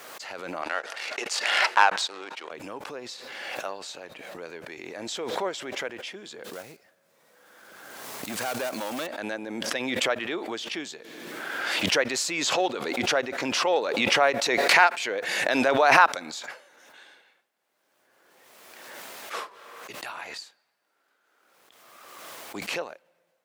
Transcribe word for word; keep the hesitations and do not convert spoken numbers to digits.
It's heaven on earth. It's absolute joy. No place else I'd rather be. And so, of course, we try to choose it, right? You've had that moment, and then the thing you tried to do was choose it. You tried to seize hold of it. You tried to control it. You tried to capture it. And then what happens? It dies. We kill it.